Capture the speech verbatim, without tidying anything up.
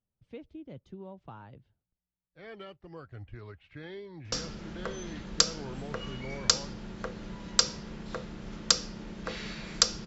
fifty to two oh five. And at the Mercantile Exchange yesterday, cattle were mostly lower hog.